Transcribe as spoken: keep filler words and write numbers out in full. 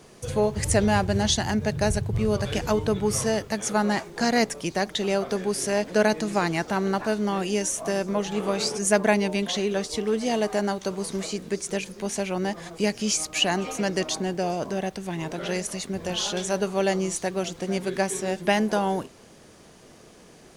Chcemy, aby nasze M P K zakupiło takie autobusy, tak zwane karetki, tak, czyli autobusy do ratowania. Tam na pewno jest możliwość zabrania większej ilości ludzi, ale ten autobus musi być też wyposażony w jakiś sprzęt medyczny do, do ratowania. Także jesteśmy też zadowoleni z tego, że te niewygasy będą.